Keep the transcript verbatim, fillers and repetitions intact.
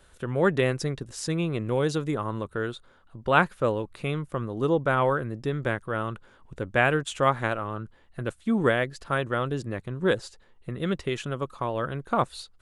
After more dancing to the singing and noise of the onlookers, a black fellow came from the little bower in the dim background with a battered straw hat on and a few rags tied round his neck and wrist, in imitation of a collar and cuffs.